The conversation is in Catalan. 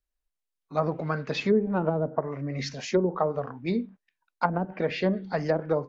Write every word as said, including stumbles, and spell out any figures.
La documentació generada per l'Administració Local de Rubí ha anat creixent al llarg del